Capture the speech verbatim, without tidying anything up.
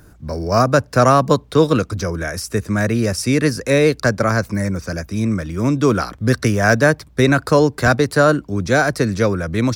بوابة ترابط تغلق جولة استثمارية سيريز A قدرها اثنين وثلاثين مليون دولار بقيادة بيناكل كابيتال، وجاءت الجولة بمشاركة